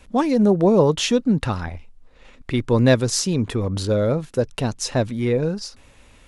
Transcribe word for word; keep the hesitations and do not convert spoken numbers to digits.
Why in the world shouldn't I? People never seem to observe that cats have ears.